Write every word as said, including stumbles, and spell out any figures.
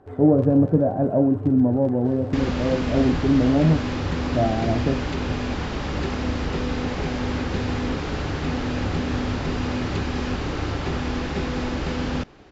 هو زي ما كده قال اول كلمه بابا وهي كده اول كلمه ماما، فعلى اساس